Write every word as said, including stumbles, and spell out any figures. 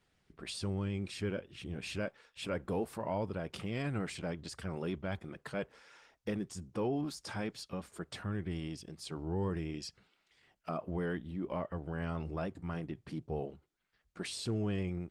pursuing? Should I, you know, should I, should I go for all that I can, or should I just kind of lay back in the cut? And it's those types of fraternities and sororities uh, where you are around like-minded people pursuing